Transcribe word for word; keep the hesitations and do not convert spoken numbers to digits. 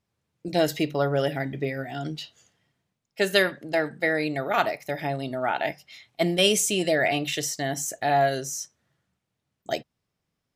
those people are really hard to be around. Because they're they're very neurotic. They're highly neurotic. And they see their anxiousness as, like,